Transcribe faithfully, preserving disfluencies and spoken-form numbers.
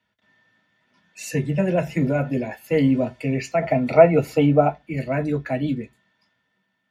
Seguida de la ciudad de La Ceiba que destacan Radio Ceiba y Radio Caribe.